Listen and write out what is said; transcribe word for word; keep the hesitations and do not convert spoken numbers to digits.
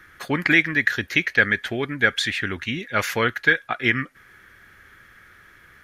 Grundlegende Kritik der Methoden der Psychologie erfolgte im